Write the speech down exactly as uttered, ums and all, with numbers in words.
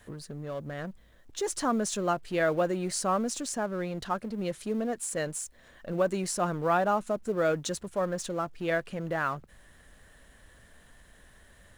resumed the old man. "Just tell Mister Lapierre whether you saw Mister Savareen talking to me a few minutes since, and whether you saw him ride off up the road just before Mister Lapierre came down."